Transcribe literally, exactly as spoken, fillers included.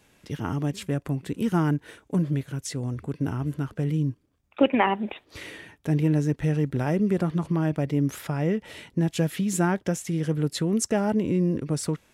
Ihre Arbeitsschwerpunkte Iran und Migration. Guten Abend nach Berlin. Guten Abend. Daniela Seperi, bleiben wir doch noch mal bei dem Fall. Najafi sagt, dass die Revolutionsgarden ihn über Social